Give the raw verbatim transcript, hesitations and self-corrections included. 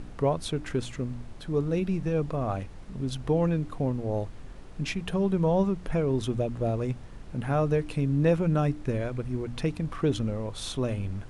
brought Sir Tristram to a lady thereby, who was born in Cornwall, and she told him all the perils of that valley, and how there came never knight there but he were taken prisoner or slain.